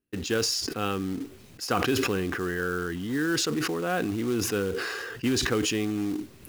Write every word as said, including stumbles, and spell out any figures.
had just um, stopped his playing career a year or so before that, and he was the he was coaching